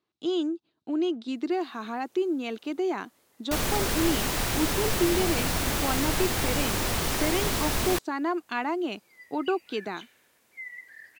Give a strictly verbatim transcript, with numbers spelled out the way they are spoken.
ᱤᱧ ᱩᱱᱤ ᱜᱤᱫᱽᱨᱟᱹ ᱦᱟᱦᱟᱲᱟᱛᱤᱧ ᱧᱮᱞ ᱠᱮᱫᱮᱭᱟ ᱡᱚᱠᱷᱚᱱ ᱩᱱᱤ ᱩᱥᱩᱞ ᱯᱤᱸᱰᱟᱹ ᱨᱮ ᱠᱚᱨᱱᱟᱴᱤᱠ ᱥᱮᱨᱮᱧ ᱥᱮᱨᱮᱧ ᱚᱠᱛᱚ ᱥᱟᱱᱟᱢ ᱟᱲᱟᱝᱼᱮ ᱳᱰᱳᱠ ᱠᱮᱫᱟ ᱾